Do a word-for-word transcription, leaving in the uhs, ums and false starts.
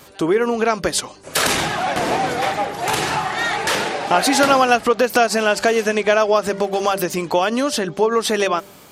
tuvieron un gran peso. Así sonaban las protestas en las calles de Nicaragua hace poco más de cinco años. El pueblo se levantó.